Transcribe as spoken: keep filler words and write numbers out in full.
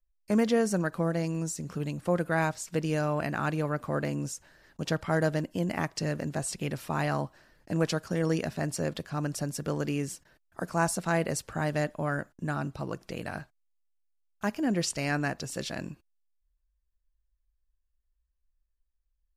Images and recordings, including photographs, video, and audio recordings, which are part of an inactive investigative file and which are clearly offensive to common sensibilities, are classified as private or non-public data. I can understand that decision.